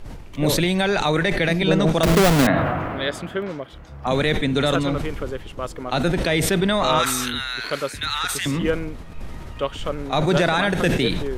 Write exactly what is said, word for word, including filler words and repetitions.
മുസ്ലിങ്ങൾ അവരുടെ കിടങ്ങിൽ നിന്ന് പുറത്തു വന്ന് അവരെ പിന്തുടർന്നു. അതത് കൈസബിനോ അബു ജറാനടുത്തെത്തി.